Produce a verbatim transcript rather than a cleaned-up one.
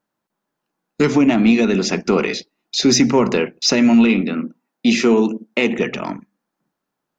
Es buena amiga de los actores Susie Porter, Simon Lyndon y Joel Edgerton.